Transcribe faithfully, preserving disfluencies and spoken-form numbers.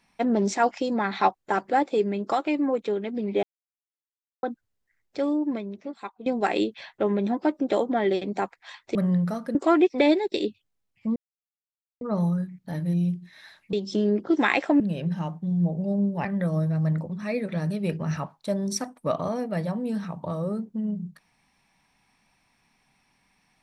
Em mình sau khi mà học tập á, thì mình có cái môi trường để mình rèn luyện, chứ mình cứ học như vậy rồi mình không có chỗ mà luyện tập thì Mình có kinh không có đích đến đó chị. nghiệm rồi, tại vì Thì cứ mãi không. kinh nghiệm học một ngôn ngữ Anh rồi, và mình cũng thấy được là cái việc mà học trên sách vở và giống như học ở